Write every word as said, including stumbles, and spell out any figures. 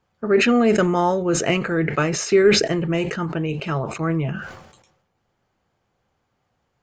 Originally the mall was anchored by Sears and May Company California.